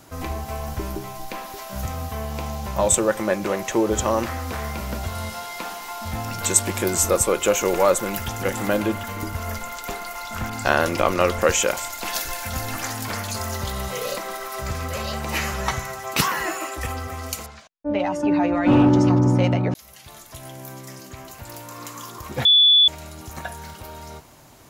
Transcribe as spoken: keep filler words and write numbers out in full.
I also recommend doing two at a time, just because that's what Joshua Wiseman recommended, and I'm not a pro chef. They ask you how you are, you just have to say that you're